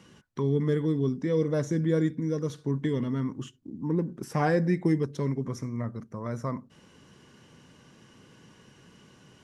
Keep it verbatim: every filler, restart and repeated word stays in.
तो वो मेरे को भी बोलती है। और वैसे भी यार इतनी ज्यादा सपोर्टिव है ना मैम, उस मतलब शायद ही कोई बच्चा उनको पसंद ना करता हो ऐसा।